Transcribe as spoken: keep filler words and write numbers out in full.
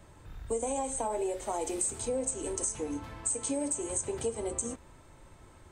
With A I thoroughly applied in security industry, security has been given a deep